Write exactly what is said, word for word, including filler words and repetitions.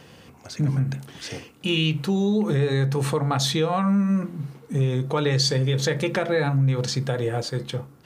básicamente. Uh-huh. Sí. ¿Y tú, eh, tu formación, eh, cuál es? O sea, ¿qué carrera universitaria has hecho?